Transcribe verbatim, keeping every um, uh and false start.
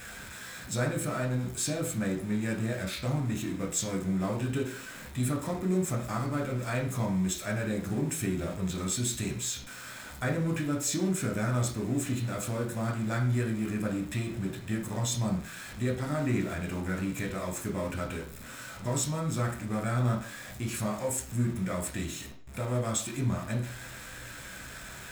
Seine für einen Selfmade-Milliardär erstaunliche Überzeugung lautete, die Verkoppelung von Arbeit und Einkommen ist einer der Grundfehler unseres Systems. Eine Motivation für Werners beruflichen Erfolg war die langjährige Rivalität mit Dirk Rossmann, der parallel eine Drogeriekette aufgebaut hatte. Rossmann sagt über Werner: Ich war oft wütend auf dich. Dabei warst du immer ein